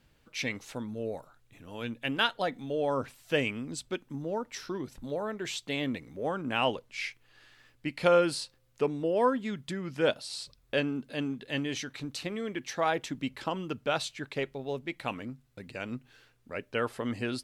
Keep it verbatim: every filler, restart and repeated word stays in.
searching for more, you know, and, and not like more things, but more truth, more understanding, more knowledge. Because the more you do this, and, and, and as you're continuing to try to become the best you're capable of becoming, again, right there from his